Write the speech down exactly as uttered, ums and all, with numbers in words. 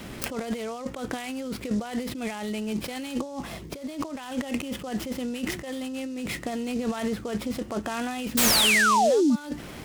थोड़ा देर और पकाएंगे। उसके बाद इसमें डाल देंगे चने को। चने को डाल करके इसको अच्छे से मिक्स कर लेंगे। मिक्स करने के बाद इसको अच्छे से पकाना है। इसमें डाल देंगे नमक।